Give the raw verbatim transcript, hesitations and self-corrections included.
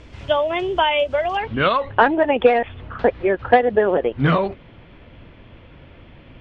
Stolen by burglar? Nope. I'm going to guess cre- your credibility. Nope.